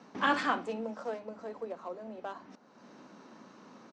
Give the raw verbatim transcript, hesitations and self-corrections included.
อาถามจริงมึงเคยมึงเคยคุยกับเขาเรื่องนี้ป่ะ